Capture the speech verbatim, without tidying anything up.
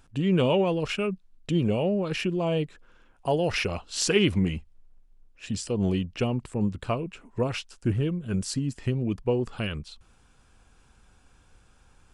Do you know, Alyosha? Do you know I should like... Alyosha, save me! She suddenly jumped from the couch, rushed to him and seized him with both hands.